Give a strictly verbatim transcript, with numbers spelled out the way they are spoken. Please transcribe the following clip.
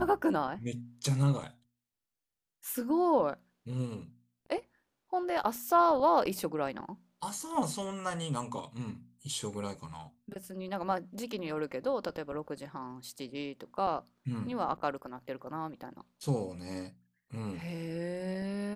長くない？めっちゃ長い。すごい。うん。え、ほんで朝は一緒ぐらいなん？朝はそんなになんか、うん、一緒ぐらいかな。別になんかまあ時期によるけど、例えばろくじはん、しちじとかうん。には明るくなってるかなみたいな。そうね。うん。へ